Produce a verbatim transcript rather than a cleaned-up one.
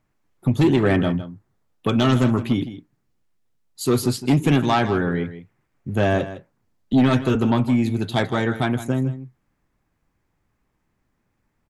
completely random, but none of them repeat. So it's this infinite library that, you know, like the, the monkeys with the typewriter kind of thing.